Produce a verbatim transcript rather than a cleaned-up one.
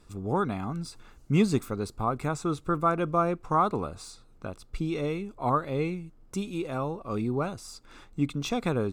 War nouns. Music for this podcast was provided by Pradelous. That's P A R A D E L O U S. You can check out his